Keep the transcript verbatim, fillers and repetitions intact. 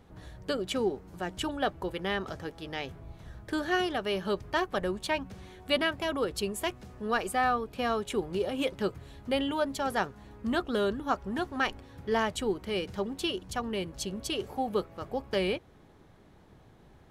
tự chủ và trung lập của Việt Nam ở thời kỳ này. Thứ hai là về hợp tác và đấu tranh. Việt Nam theo đuổi chính sách ngoại giao theo chủ nghĩa hiện thực nên luôn cho rằng nước lớn hoặc nước mạnh là chủ thể thống trị trong nền chính trị khu vực và quốc tế.